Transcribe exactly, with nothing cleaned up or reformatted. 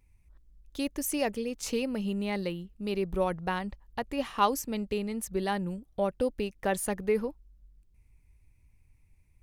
ਕੀ ਤੁਸੀਂਂ ਅਗਲੇ ਛੇ ਮਹੀਨਿਆਂ ਲਈ ਮੇਰੇ ਬਰਾਡਬੈਂਡ ਅਤੇ ਹਾਊਸ ਮੇਨਟੇਨੈਂਸ ਬਿੱਲਾਂ ਨੂੰ ਆਟੋਪੇ ਕਰ ਸਕਦੇ ਹੋ?